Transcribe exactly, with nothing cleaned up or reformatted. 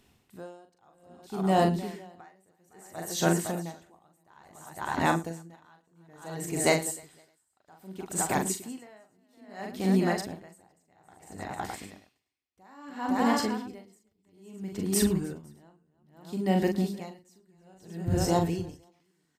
wird, auch von Kindern, weil es schon von Natur aus da ist. Da, ja, das ist eine Art universelles Gesetz. Davon gibt es ganz viele. Kinder kennen die manchmal besser als wir Erwachsene. Da haben wir natürlich wieder das Problem mit dem Zuhören. Kindern wird nicht gerne zugehört, sondern nur sehr wenig.